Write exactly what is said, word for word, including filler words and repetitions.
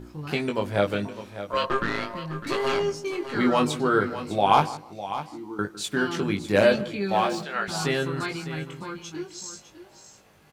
kingdom of heaven. We once were lost. We were spiritually dead, lost in our sins.